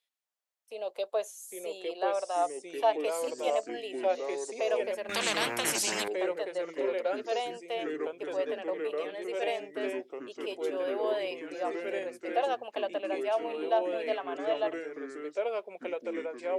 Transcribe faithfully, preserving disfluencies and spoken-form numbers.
sino que pues sino sí, que, la pues, verdad, sí, o sea, que sí tiene un límite, sí, pero que ser tolerante sí significa entender que otro es diferente, que puede tener opiniones diferentes y que yo debo de, digamos, de respetar, o sea, como que la tolerancia va muy, muy de la mano de la respetar, o sea, como que la tolerancia